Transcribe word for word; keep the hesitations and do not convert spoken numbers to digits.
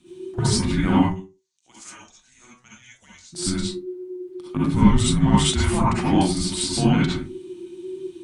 Recently on, we felt he had many acquaintances, and opposed the most different classes of society.